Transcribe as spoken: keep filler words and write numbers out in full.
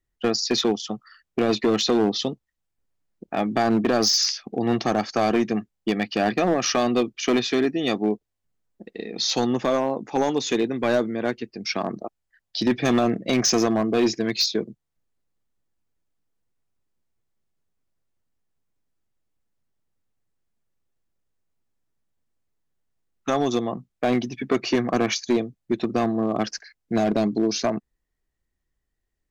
biraz ses olsun, biraz görsel olsun. Yani ben biraz onun taraftarıydım yemek yerken ama şu anda şöyle söyledin ya, bu e, sonunu falan, falan da söyledim. Bayağı bir merak ettim şu anda. Gidip hemen en kısa zamanda izlemek istiyorum. Tamam, o zaman ben gidip bir bakayım, araştırayım. YouTube'dan mı artık nereden bulursam